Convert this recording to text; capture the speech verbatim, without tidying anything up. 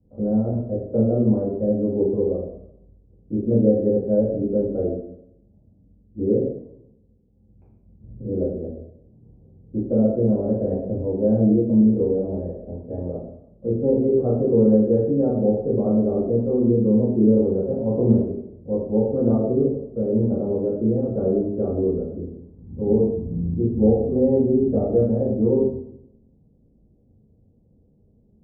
नया external mic है जो गोप्रो का, इसमें जैक दे रखा है थ्री पॉइंट फाइव, ये ये लग गया। इस तरह से हमारा कनेक्शन हो गया है, ये कंप्लीट हो गया हमारा एक्शन कैमरा। और इसमें एक खासियत और है, जैसे ही आप बॉक्स से बाहर निकालते हैं तो ये दोनों पेयर हो जाते हैं ऑटोमेटिक, और बॉक्स में डालते ही पेयरिंग ख़त्म हो जाती है और चार्जिंग चालू हो जाती है। तो इस बॉक्स में भी चार्जर है जो